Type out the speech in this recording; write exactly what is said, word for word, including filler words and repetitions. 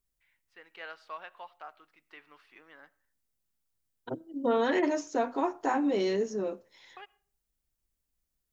Sendo que era só recortar tudo que teve no filme, né? Não, era só cortar mesmo.